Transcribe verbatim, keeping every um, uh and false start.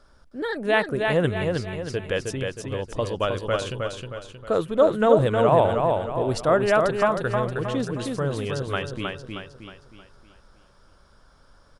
Not exactly, Not exactly enemies, enemies, said Betsy, Betsy a little puzzled by the question. Because we don't know him at all, but we started out to conquer him, which isn't as friendly as it might be.